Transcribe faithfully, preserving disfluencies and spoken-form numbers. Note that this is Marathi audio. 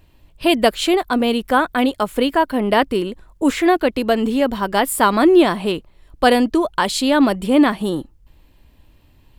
हे दक्षिण अमेरिका आणि आफ्रिका खंडातील उष्णकटिबंधीय भागात सामान्य आहे, परंतु आशियामध्ये नाही.